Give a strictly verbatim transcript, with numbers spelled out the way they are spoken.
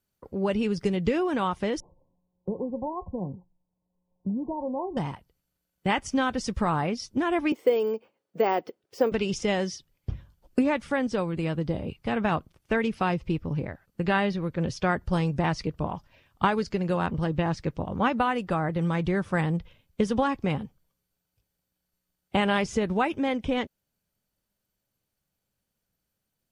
what he was going to do in office, it was a black man. You got to know that. That's not a surprise. Not everything that somebody says. We had friends over the other day. Got about thirty-five people here. The guys who were going to start playing basketball. I was going to go out and play basketball. My bodyguard and my dear friend is a black man. And I said, white men can't